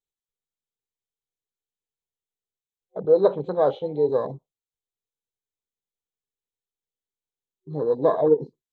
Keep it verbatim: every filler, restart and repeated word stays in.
بيقول لك مئتين وعشرين جيجا اه. والله أول